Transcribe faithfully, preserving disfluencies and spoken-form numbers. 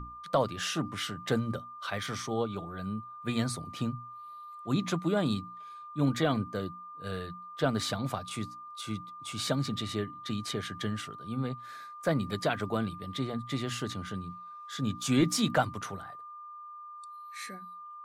到底是不是真的，还是说有人危言耸听。我一直不愿意用这样的呃这样的想法去去去相信这些这一切是真实的，因为在你的价值观里边，这些这些事情是你是你绝技干不出来的。是。